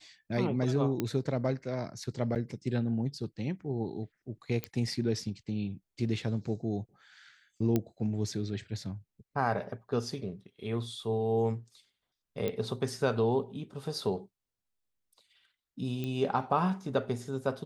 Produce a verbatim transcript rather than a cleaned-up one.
Aí, Ah, mas o, legal. o seu trabalho tá, seu trabalho tá tirando muito seu tempo? O, o que é que tem sido assim que tem te deixado um pouco louco, como você usou a expressão? Cara, é porque é o seguinte, eu sou, é, eu sou pesquisador e professor. E a parte da pesquisa está